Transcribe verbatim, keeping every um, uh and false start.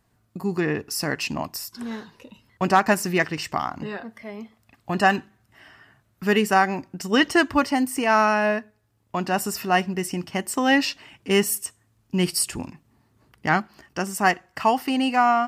Google Search nutzt. Ja, okay. Und da kannst du wirklich sparen. Ja, okay. Und dann würde ich sagen, dritte Potenzial, und das ist vielleicht ein bisschen ketzerisch, ist nichts tun. Ja, das ist halt, kauf weniger,